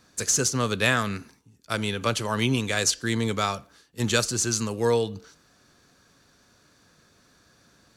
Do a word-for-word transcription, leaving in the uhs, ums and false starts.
It's like System of a Down. I mean, a bunch of Armenian guys screaming about injustices in the world.